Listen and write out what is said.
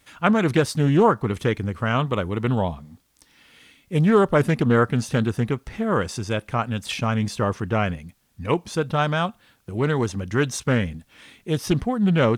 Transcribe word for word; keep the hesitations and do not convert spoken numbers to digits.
I might have guessed New York would have taken the crown, but I would have been wrong. In Europe, I think Americans tend to think of Paris as that continent's shining star for dining. Nope, said Time Out. The winner was Madrid, Spain. It's important to note